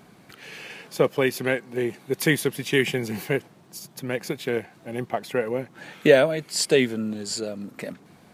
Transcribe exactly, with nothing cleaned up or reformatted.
So pleased to make the, the two substitutions and for, to make such a, an impact straight away. Yeah, well, Stephen is um,